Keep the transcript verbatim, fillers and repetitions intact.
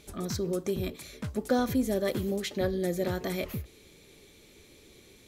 आंसू होते हैं वो काफ़ी ज़्यादा इमोशनल नज़र आता है।